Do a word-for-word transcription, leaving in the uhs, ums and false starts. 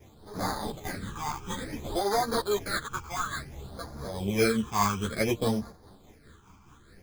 We're in cars and everything.